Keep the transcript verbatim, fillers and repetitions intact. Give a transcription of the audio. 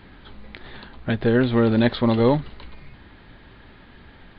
Right there is where the next one will go.